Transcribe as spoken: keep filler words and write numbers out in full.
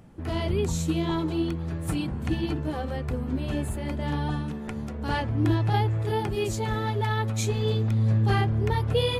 करिष्यामि सिद्धिर्भवतु मे सदा पद्मपत्र विशालाक्षी पद्मके